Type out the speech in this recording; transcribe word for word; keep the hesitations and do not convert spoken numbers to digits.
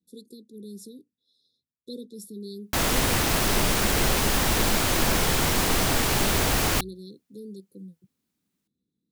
África por eso, pero pues también donde como